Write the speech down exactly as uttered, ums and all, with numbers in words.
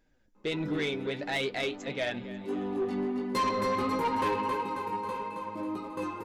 Bin Green with A eight again.